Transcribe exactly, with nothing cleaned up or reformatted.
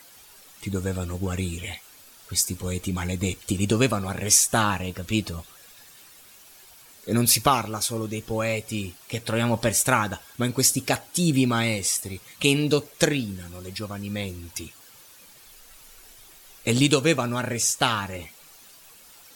Ti dovevano guarire, questi poeti maledetti, li dovevano arrestare, capito? E non si parla solo dei poeti che troviamo per strada, ma in questi cattivi maestri che indottrinano le giovani menti. E li dovevano arrestare.